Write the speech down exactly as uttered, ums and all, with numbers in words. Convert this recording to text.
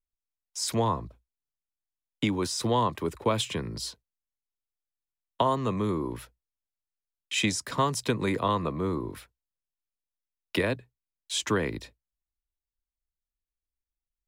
Swamp. He was swamped with questions. On the move. She's constantly on the move. Get straight.